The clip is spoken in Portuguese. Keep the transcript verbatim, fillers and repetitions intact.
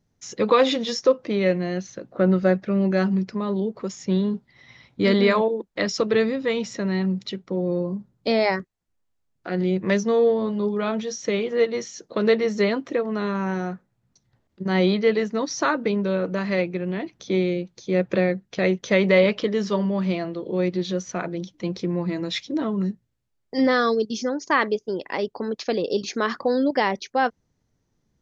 Eu gosto de distopia, né? Essa- Quando vai pra um lugar muito maluco, assim. E ali é, Uhum. o, é sobrevivência, né? Tipo, É, ali. Mas no, no round seis eles, quando eles entram na, na ilha, eles não sabem da, da regra, né? Que, que é para que a, que a ideia é que eles vão morrendo. Ou eles já sabem que tem que ir morrendo. Acho que não, né? não, eles não sabem, assim. Aí, como eu te falei, eles marcam um lugar, tipo, ah,